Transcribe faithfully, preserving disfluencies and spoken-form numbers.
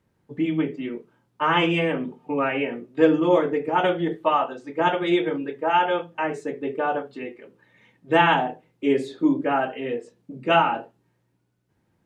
be with you. I am who I am. The Lord, the God of your fathers, the God of Abraham, the God of Isaac, the God of Jacob. That is who God is. God